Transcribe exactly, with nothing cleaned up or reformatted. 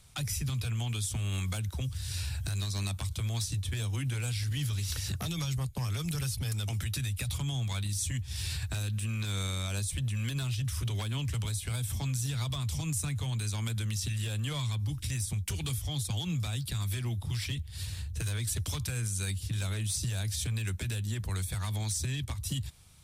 accidentellement de son balcon dans un appartement situé rue de la Juiverie. Un hommage maintenant à l'homme de la semaine. Amputé des quatre membres à l'issue d'une, à la suite d'une méningite foudroyante, le Bressurais Franzi Rabin, trente-cinq ans, désormais domicilié à Niort, a bouclé son Tour de France en handbike à un vélo couché. C'est avec ses prothèses qu'il a réussi à actionner le pédalier pour le faire avancer. Parti